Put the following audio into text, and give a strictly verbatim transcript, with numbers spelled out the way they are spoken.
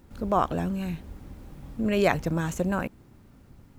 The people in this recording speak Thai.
ก็บอกแล้วไงไม่ได้อยากจะมาซะหน่อย